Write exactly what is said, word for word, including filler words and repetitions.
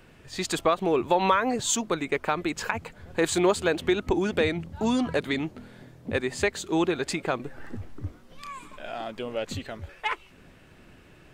Sidste spørgsmål. Hvor mange Superliga-kampe i træk har F C Nordsjælland spillet på udebane uden at vinde? Er det seks, otte eller ti kampe? Ja, det må være ti kampe.